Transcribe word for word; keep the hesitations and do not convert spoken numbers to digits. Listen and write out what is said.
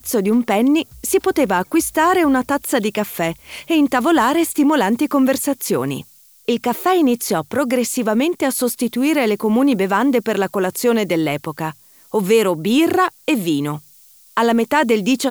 di un penny si poteva acquistare una tazza di caffè e intavolare stimolanti conversazioni. Il caffè iniziò progressivamente a sostituire le comuni bevande per la colazione dell'epoca, ovvero birra e vino. Alla metà del